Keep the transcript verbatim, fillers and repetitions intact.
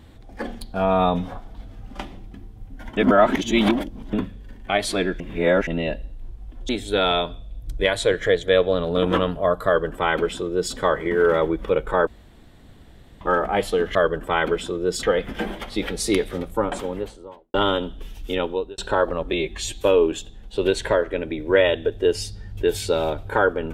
Um, det brukes i jorden. Isolator here in it. These, uh, the isolator tray is available in aluminum or carbon fiber. So this car here, uh, we put a carbon or isolator carbon fiber. So this tray, so you can see it from the front. So when this is all done, you know, well, this carbon will be exposed. So this car is going to be red, but this this uh, carbon